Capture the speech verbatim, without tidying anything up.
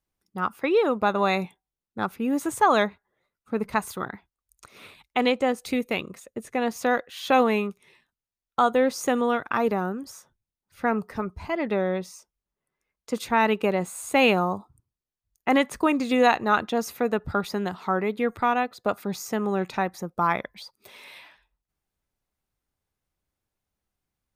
Not for you, by the way. Not for you as a seller, for the customer. And it does two things. It's going to start showing other similar items from competitors to try to get a sale. And it's going to do that not just for the person that hearted your products, but for similar types of buyers.